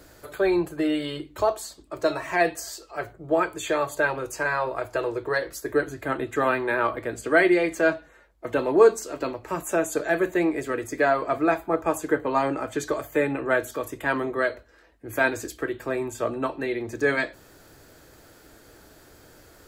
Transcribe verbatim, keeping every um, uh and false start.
I've cleaned the clubs, I've done the heads, I've wiped the shafts down with a towel, I've done all the grips. The grips are currently drying now against the radiator. I've done my woods, I've done my putter, so everything is ready to go. I've left my putter grip alone. I've just got a thin red Scotty Cameron grip. In fairness, it's pretty clean, so I'm not needing to do it.